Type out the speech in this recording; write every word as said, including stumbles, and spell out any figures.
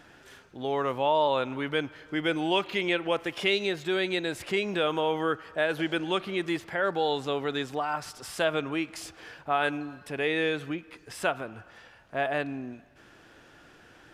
Lord of all. And we've been we've been looking at what the King is doing in his kingdom over as we've been looking at these parables over these last seven weeks. Uh, and today is week seven. And